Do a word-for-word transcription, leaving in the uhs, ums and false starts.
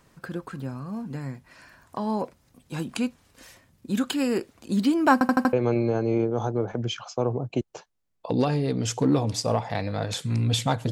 그렇군요. 네. 어, 야, 이게 이렇게 일 인 방 دايما يعني الواحد ما بيحبش يخسرهم أكيد. والله مش كلهم الصراحة يعني مش مش معاك في